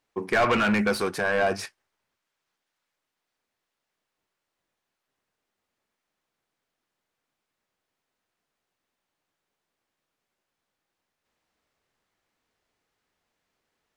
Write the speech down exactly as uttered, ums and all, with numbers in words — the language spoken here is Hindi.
तो क्या बनाने का सोचा है आज?